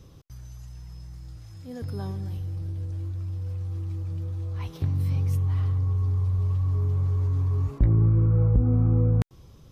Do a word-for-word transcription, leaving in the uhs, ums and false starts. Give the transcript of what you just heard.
You look lonely. I can fix that.